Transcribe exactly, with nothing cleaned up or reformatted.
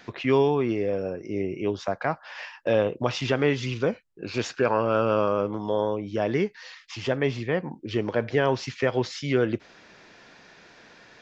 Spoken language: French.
Tokyo et, euh, et, et Osaka. Euh, moi, si jamais j'y vais, j'espère un, un moment y aller. Si jamais j'y vais, j'aimerais bien aussi faire aussi euh, les